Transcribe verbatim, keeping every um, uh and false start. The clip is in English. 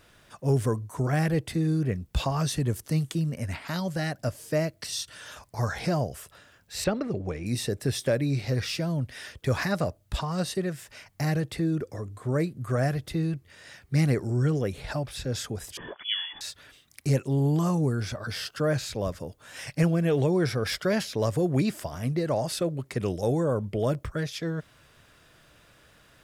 over gratitude and positive thinking and how that affects our health. Some of the ways that the study has shown to have a positive attitude or great gratitude, man, it really helps us with stress. It lowers our stress level. And when it lowers our stress level, we find it also could lower our blood pressure.